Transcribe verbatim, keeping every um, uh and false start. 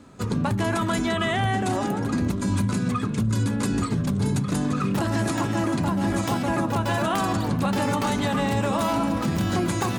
Pájaro mañanero. Pájaro, pájaro, pájaro, pájaro, pájaro, pájaro mañanero.